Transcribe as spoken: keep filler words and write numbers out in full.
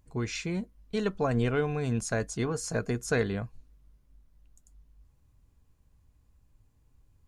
текущие или планируемые инициативы с этой целью.